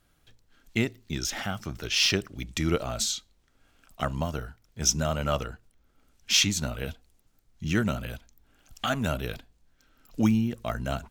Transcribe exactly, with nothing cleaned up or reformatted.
It is half of the shit we do to us. Our mother is not another. She's not it. You're not it. I'm not it. We are not